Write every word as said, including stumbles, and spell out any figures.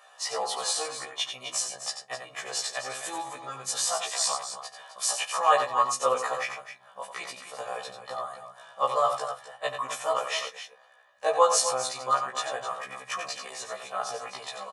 His hills were so rich in incident and interest, and were filled with moments of such excitement, of such pride in one's fellow countrymen, of pity for the hurt and dying, of laughter and good fellowship, that one supposed he might return after even twenty years and recognize every detail